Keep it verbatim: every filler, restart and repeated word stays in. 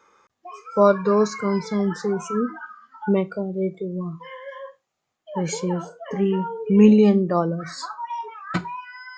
For those concessions, Makareva received three million dollars.